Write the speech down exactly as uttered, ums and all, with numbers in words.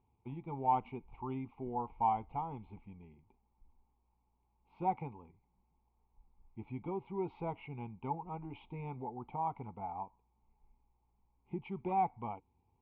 You can watch it three, four, five times if you need. Secondly, if you go through a section and don't understand what we're talking about, hit your back button.